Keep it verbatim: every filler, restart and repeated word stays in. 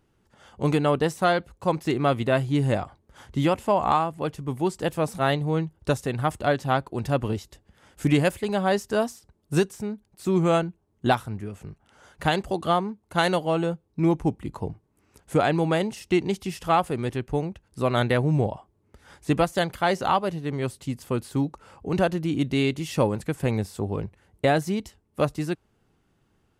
Und genau deshalb kommt sie immer wieder hierher. Die J V A wollte bewusst etwas reinholen, das den Haftalltag unterbricht. Für die Häftlinge heißt das: sitzen, zuhören, lachen dürfen. Kein Programm, keine Rolle, nur Publikum. Für einen Moment steht nicht die Strafe im Mittelpunkt, sondern der Humor. Sebastian Kreis arbeitet im Justizvollzug und hatte die Idee, die Show ins Gefängnis zu holen. Er sieht, was diese